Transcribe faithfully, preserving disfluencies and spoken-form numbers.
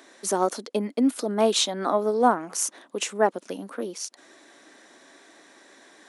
resulted in inflammation of the lungs, which rapidly increased.